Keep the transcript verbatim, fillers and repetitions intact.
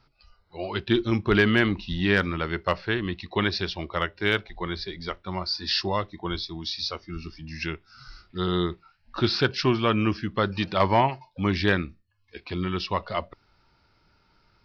ont été un peu les mêmes qui hier ne l'avaient pas fait, mais qui connaissaient son caractère, qui connaissaient exactement ses choix, qui connaissaient aussi sa philosophie du jeu. Euh, que cette chose-là ne fût pas dite avant me gêne, et qu'elle ne le soit qu'après.